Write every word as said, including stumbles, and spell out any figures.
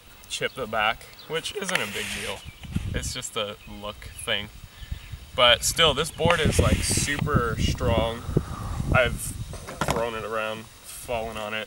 chip the back, which isn't a big deal. It's just a look thing. But still, this board is like super strong. I've thrown it around, fallen on it,